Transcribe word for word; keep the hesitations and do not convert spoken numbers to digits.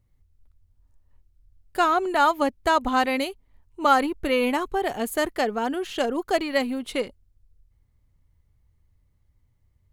કામના વધતા ભારણે મારી પ્રેરણા પર અસર કરવાનું શરૂ કરી રહ્યું છે.